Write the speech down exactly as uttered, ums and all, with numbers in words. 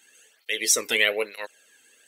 maybe something I wouldn't normally